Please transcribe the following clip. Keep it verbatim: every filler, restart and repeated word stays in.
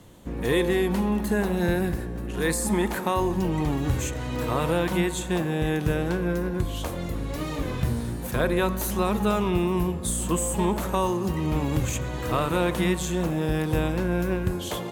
Elimde resmi kalmış kara geceler, feryatlardan sus mu kalmış kara geceler.